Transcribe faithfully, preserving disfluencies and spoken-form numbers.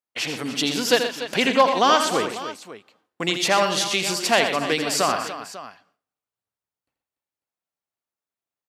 from Jesus that Peter got last week when he challenged Jesus' take on being Messiah.